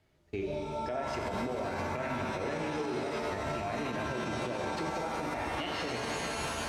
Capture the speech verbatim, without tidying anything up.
Thì các bác chỉ có bộ là các bác nhìn tới đây như tôi nói thì nó hơi bị giờ chúc các bác thông cảm nhé.